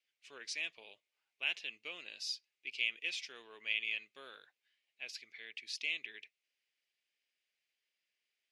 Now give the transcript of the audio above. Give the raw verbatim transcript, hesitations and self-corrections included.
For example, Latin bonus became Istro-Romanian bur, as compared to standard.